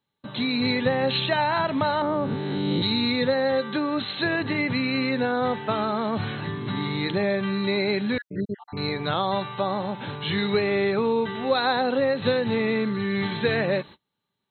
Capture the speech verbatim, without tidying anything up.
Qu'il est charmant, il est douce, divine enfant, il est né le divin enfant, jouer au bois, résonner musette.